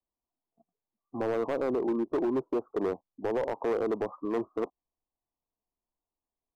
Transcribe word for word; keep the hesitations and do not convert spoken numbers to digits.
Малайга әле унике-унөч яшь кенә, бала акылы әле башыннан чыгып